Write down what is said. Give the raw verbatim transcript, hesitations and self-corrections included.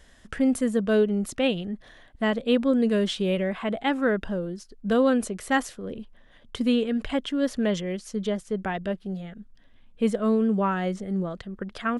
prince's abode in Spain, that able negotiator had ever opposed, though unsuccessfully, to the impetuous measures suggested by Buckingham, his own wise and well-tempered counselor.